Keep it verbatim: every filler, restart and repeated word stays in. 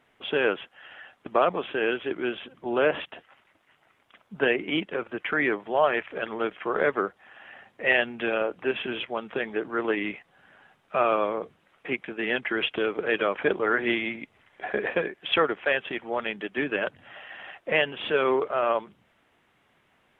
says. The Bible says it was lest they eat of the tree of life and live forever. And uh, this is one thing that really uh, piqued the interest of Adolf Hitler. He sort of fancied wanting to do that. And so um,